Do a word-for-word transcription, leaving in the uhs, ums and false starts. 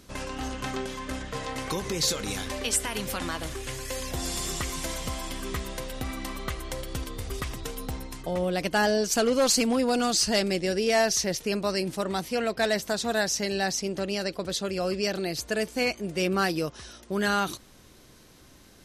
COPE Soria. Estar informado. Hola, ¿qué tal? Saludos y muy buenos eh, mediodías. Es tiempo de información local a estas horas en la sintonía de COPE Soria. Hoy viernes trece de mayo. Una